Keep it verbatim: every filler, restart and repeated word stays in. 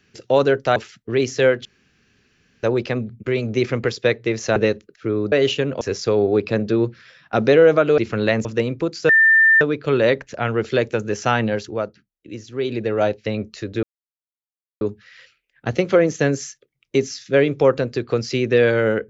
other type of research that we can bring different perspectives added through evaluation, so we can do a better evaluation, different lens of the inputs that we collect and reflect as designers what is really the right thing to do. I think, for instance, it's very important to consider